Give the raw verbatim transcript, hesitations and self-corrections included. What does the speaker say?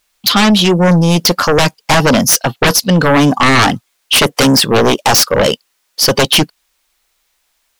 Times you will need to collect evidence of what's been going on should things really escalate, so that you